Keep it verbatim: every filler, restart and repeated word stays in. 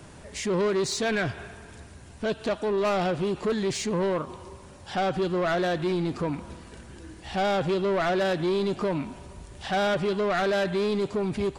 شهور السنة، فاتقوا الله في كل الشهور. حافظوا على دينكم، حافظوا على دينكم، حافظوا على دينكم في